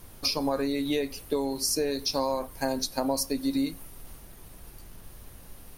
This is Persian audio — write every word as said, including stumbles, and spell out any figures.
شماره یک دو سه چهار پنج تماس بگیری؟